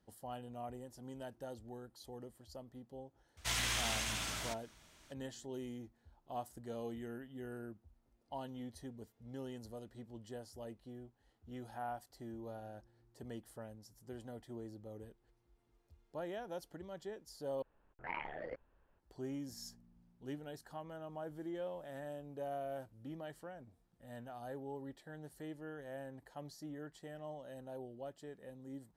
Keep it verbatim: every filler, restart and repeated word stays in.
find an audience. I mean, that does work sort of for some people, um, but initially off the go, you're you're on YouTube with millions of other people just like you. You have to uh, to make friends. It's, there's no two ways about it. But yeah, that's pretty much it. So please leave a nice comment on my video and uh, be my friend. And I will return the favor and come see your channel, and I will watch it and leave